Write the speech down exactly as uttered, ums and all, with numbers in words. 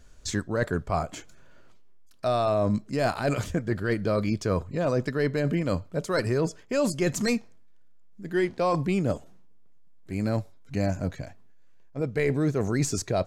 It's your record, Potch. Um, yeah, I don't. The great dog Ito. Yeah, like the great Bambino. That's right, Hills. Hills gets me. The great dog Bino. Bino. Yeah, okay. I'm the Babe Ruth of Reese's Cups.